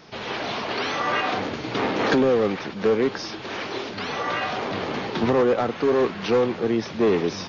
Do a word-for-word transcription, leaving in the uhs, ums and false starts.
Клевент Деррикс в роли Артура Джон Рис Дэвис.